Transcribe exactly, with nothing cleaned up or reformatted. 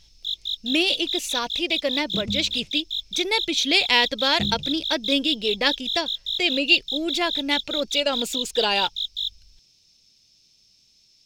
में इक साथी दे कन्नै बरजश कीती जि'न्नै पिछले ऐतबार अपनी हद्दें गी गेडा कीता ते मिगी ऊर्जा कन्नै भरोचे दा मसूस कराया।